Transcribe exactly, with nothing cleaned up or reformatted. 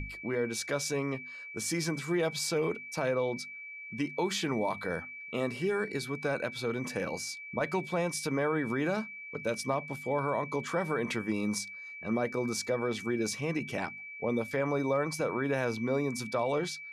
we are discussing the season three episode titled The Ocean Walker. And here is what that episode entails. Michael plans to marry Rita, but that's not before her Uncle Trevor intervenes, and Michael discovers Rita's handicap. When the family learns that Rita has millions of dollars,